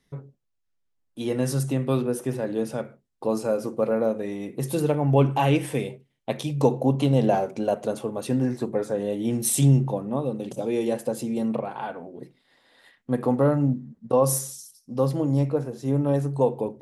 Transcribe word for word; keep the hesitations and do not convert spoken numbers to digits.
Y en esos tiempos ves que salió esa cosa súper rara de, esto es Dragon Ball A F. Aquí Goku tiene la, la transformación del Super Saiyajin cinco, ¿no? Donde el cabello ya está así bien raro, güey. Me compraron dos, dos muñecos así, uno es Goku